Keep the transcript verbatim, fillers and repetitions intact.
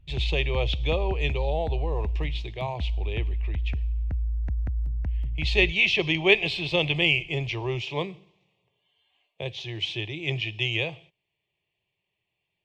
Jesus say to us, go into all the world and preach the gospel to every creature. He said, ye shall be witnesses unto me in Jerusalem, that's your city, in Judea,